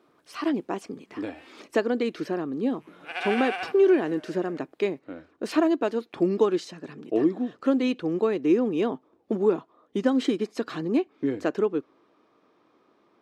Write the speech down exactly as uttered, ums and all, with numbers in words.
사랑에 빠집니다. 네. 자, 그런데 이 두 사람은요, 정말 풍류를 아는 두 사람답게 네. 사랑에 빠져서 동거를 시작을 합니다. 어이구. 그런데 이 동거의 내용이요, 어, 뭐야? 이 당시에 이게 진짜 가능해? 예. 자, 들어볼게요.